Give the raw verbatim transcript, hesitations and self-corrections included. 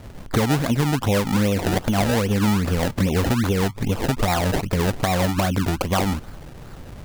Judges entered the court nearly half an hour later than usual, and it was observed with surprise that they were followed by the Duke of Alma.